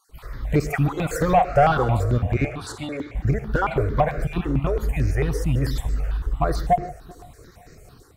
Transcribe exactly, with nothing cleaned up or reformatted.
Testemunhas relataram aos bombeiros que gritaram para que ele não fizesse isso, mas como